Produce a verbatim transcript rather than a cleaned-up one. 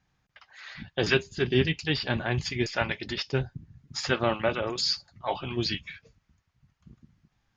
Er setzte lediglich ein einziges seiner Gedichte, "Severn Meadows", auch in Musik.